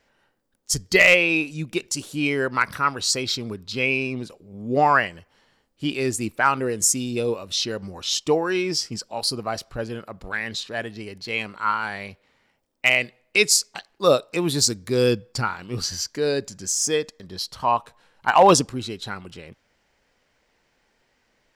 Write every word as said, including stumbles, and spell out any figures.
Today, you get to hear my conversation with James Warren. He is the founder and C E O of Share More Stories. He's also the vice president of brand strategy at J M I. And it's, look, it was just a good time. It was just good to just sit and just talk. I always appreciate time with James.